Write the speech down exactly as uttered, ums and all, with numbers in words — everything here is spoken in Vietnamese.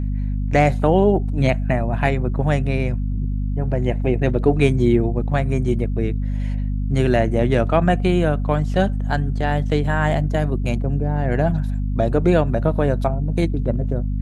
Đa số nhạc nào mà hay mình cũng hay nghe, nhưng mà nhạc Việt thì mình cũng nghe nhiều, mình cũng hay nghe nhiều nhạc Việt. Như là dạo giờ có mấy cái ờ, concert anh trai Say Hi, anh trai vượt ngàn chông gai rồi đó, bạn có biết không, bạn có coi giờ coi mấy cái chương trình đó chưa?